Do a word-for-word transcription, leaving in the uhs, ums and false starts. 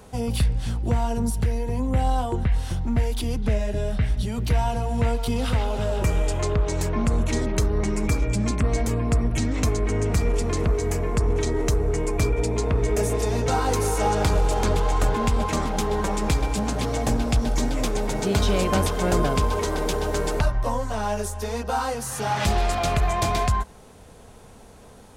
While I'm spinning round, make it better. You gotta work it harder. Make it better. You gotta work it harder. Let's stay by your side. D J Buzz Promo. Up all night, let's stay by your side.